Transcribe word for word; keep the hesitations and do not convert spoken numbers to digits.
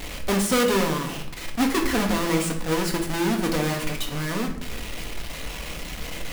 And so do I. You could come down, I suppose, with me the day after tomorrow.